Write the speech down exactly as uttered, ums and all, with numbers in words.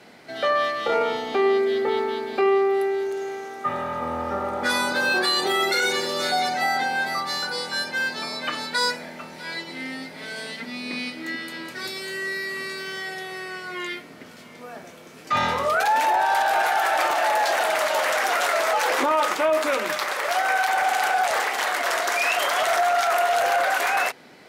Felton.